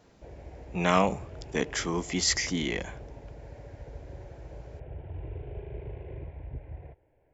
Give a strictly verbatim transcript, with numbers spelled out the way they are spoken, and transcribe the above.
Now the truth is clear.